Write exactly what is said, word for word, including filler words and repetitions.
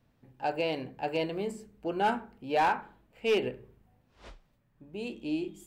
Again, again means पुनः या फिर। B E